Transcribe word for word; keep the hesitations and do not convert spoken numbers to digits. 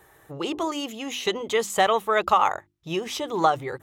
We believe you shouldn't just settle for a car. You should love your car.